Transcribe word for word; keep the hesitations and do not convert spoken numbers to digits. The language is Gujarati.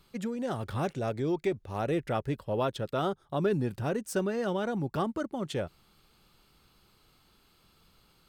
એ જોઈને આઘાત લાગ્યો કે ભારે ટ્રાફિક હોવા છતાં અમે નિર્ધારિત સમયે અમારા મુકામ પર પહોંચ્યા.